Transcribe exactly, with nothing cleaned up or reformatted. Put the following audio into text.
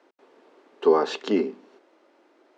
το ασκεί.